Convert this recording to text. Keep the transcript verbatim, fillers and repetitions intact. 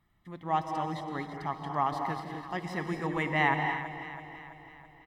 With Ross, it's always great to talk to Ross because, like I said, we go way back.